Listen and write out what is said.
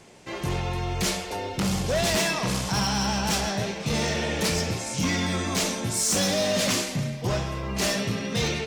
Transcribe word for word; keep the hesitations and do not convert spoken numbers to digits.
Well, I guess you say what can make